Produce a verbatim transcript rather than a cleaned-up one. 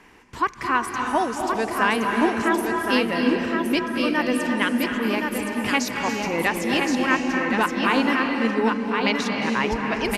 Podcast-Host wird sein Lukas Ewe, Mitgründer des Finanzprojekts Cash Cocktail, das jeden Monat über eine Million Menschen erreicht.